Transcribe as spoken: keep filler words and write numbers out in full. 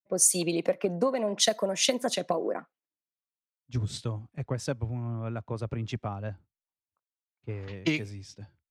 Possibili, perché dove non c'è conoscenza c'è paura. Giusto, e questa è proprio la cosa principale che che E esiste.